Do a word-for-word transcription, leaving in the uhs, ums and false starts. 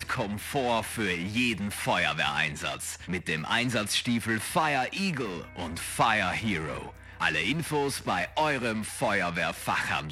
Komfort für jeden Feuerwehreinsatz mit dem Einsatzstiefel Fire Eagle und Fire Hero. Alle Infos bei eurem Feuerwehrfachhandel.